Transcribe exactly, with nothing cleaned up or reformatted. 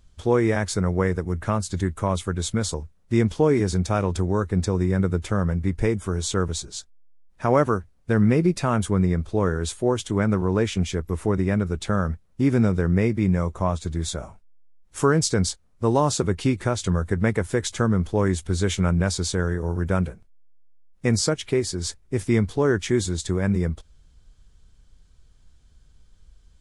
employee acts in a way that would constitute cause for dismissal, the employee is entitled to work until the end of the term and be paid for his services. However, there may be times when the employer is forced to end the relationship before the end of the term, even though there may be no cause to do so. For instance, the loss of a key customer could make a fixed-term employee's position unnecessary or redundant. In such cases, if the employer chooses to end the employee